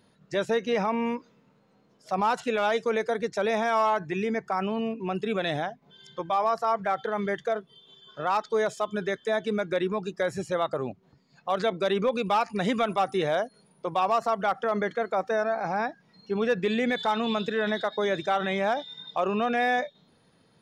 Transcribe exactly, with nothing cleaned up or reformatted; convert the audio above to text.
जैसे कि हम समाज की लड़ाई को लेकर के चले हैं और दिल्ली में कानून मंत्री बने हैं, तो बाबा साहब डॉक्टर अंबेडकर रात को यह स्वप्न देखते हैं कि मैं गरीबों की कैसे सेवा करूं, और जब गरीबों की बात नहीं बन पाती है तो बाबा साहब डॉक्टर अंबेडकर कहते हैं कि मुझे दिल्ली में कानून मंत्री रहने का कोई अधिकार नहीं है। और उन्होंने